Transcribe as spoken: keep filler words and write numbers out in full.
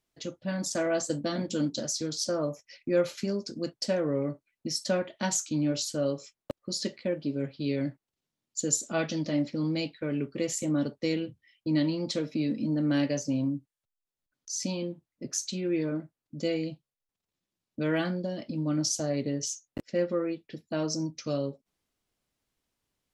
your parents are as abandoned as yourself. You're filled with terror. You start asking yourself, who's the caregiver here? Says Argentine filmmaker Lucrecia Martel in an interview in the magazine. Scene, exterior, day, veranda in Buenos Aires, February two thousand twelve.